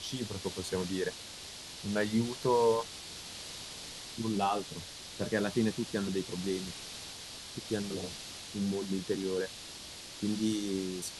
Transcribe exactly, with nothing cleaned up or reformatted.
reciproco, possiamo dire, un aiuto null'altro, perché alla fine tutti hanno dei problemi, tutti hanno un mondo interiore, quindi